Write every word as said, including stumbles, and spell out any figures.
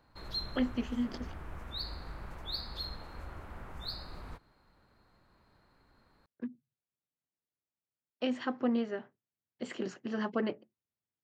Es difícil. Es japonesa. Es que los, los japoneses.